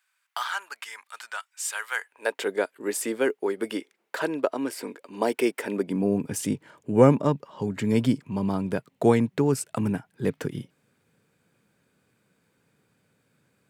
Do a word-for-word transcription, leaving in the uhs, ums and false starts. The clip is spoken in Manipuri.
ꯑꯍꯥꯟꯕ ꯒꯦꯝ ꯑꯗꯨꯗ ꯁꯔꯚꯔ ꯅꯠꯇ꯭ꯔꯒ ꯔꯤꯁꯤꯚꯔ ꯑꯣꯏꯕꯒꯤ ꯈꯟꯕ ꯑꯃꯁꯨꯡ ꯃꯥꯏꯀꯩ ꯈꯟꯕꯒꯤ ꯃꯑꯣꯡ ꯑꯁꯤ ꯋꯥꯔꯝ ꯑꯞ ꯍꯧꯗ꯭ꯔꯤꯉꯩꯒꯤ ꯃꯃꯥꯡꯗ ꯀꯣꯏꯟ ꯇꯣꯁ ꯑꯃꯅ ꯂꯦꯞꯊꯣꯛꯏ꯫